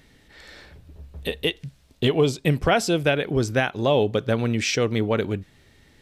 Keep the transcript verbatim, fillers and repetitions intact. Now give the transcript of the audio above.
It, it, it was impressive that it was that low, but then when you showed me what it would